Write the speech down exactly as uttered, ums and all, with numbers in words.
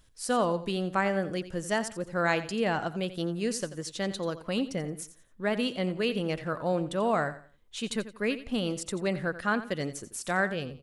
So, being violently possessed with her idea of making use of this gentle acquaintance, ready and waiting at her own door, she took great pains to win her confidence at starting.